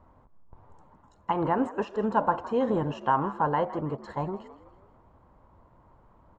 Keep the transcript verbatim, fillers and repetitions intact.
Ein ganz bestimmter Bakterienstamm verleiht dem Getränk